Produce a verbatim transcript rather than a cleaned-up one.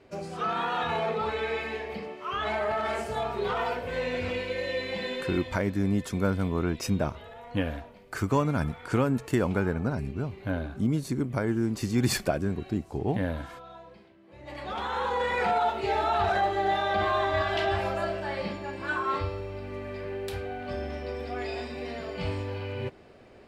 그 바이든이 중간 선거를 진다. 예. 그거는 아니 그렇게 연결되는 건 아니고요. 예. 이미 지금 바이든 지지율이 좀 낮은 것도 있고. 예.